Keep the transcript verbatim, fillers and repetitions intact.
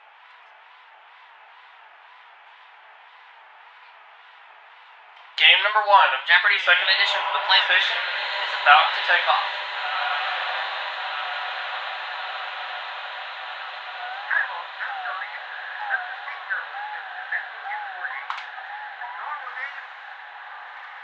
Game number one of Jeopardy! Second Edition for the PlayStation is about to take off.